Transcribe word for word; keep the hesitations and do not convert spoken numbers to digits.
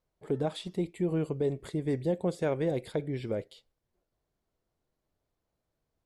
Exemple d'architecture urbaine privée bien conservée à Kragujevac.